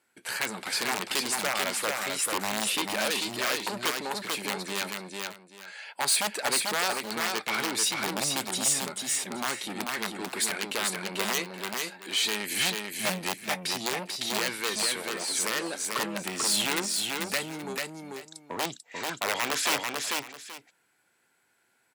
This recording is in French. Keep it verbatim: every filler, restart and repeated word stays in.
Très impressionnant, mais quelle histoire à la fois triste et magnifique. Ah oui, j'ignorais complètement ce que tu viens de dire. Ensuite, avec toi, on avait parlé aussi de mimétisme. Moi qui ai vécu un peu au Costa Rica à un moment donné, j'ai vu des papillons qui avaient sur leurs ailes comme des yeux d'animaux. Oui, alors en effet, en effet,